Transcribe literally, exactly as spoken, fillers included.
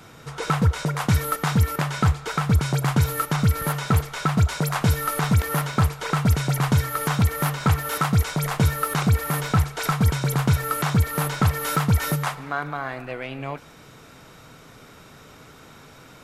In my mind, there ain't no